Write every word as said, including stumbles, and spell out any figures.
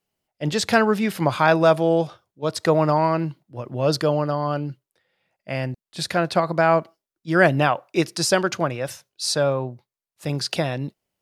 and just kind of review from a high level what's going on, what was going on, and just kind of talk about year end. Now, it's December twentieth, so things can